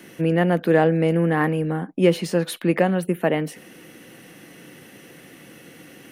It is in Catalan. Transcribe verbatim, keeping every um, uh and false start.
domina naturalment una ànima, i així s'expliquen les diferències